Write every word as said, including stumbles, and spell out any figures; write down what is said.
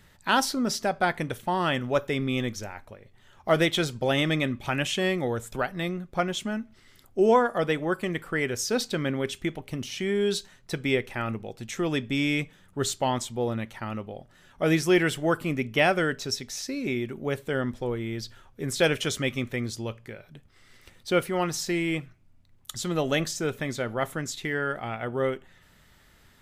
Ask them to step back and define what they mean exactly. Are they just blaming and punishing or threatening punishment? Or are they working to create a system in which people can choose to be accountable, to truly be responsible and accountable? Are these leaders working together to succeed with their employees instead of just making things look good? So if you want to see some of the links to the things I've referenced here, uh, I wrote